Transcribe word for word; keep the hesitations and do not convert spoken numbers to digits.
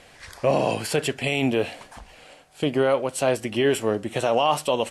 Oh, it was such a pain to figure out what size the gears were because I lost all the